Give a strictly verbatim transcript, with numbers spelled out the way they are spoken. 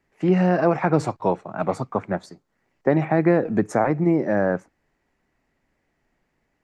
فيها اول حاجه ثقافه، انا بثقف نفسي. تاني حاجه بتساعدني آه،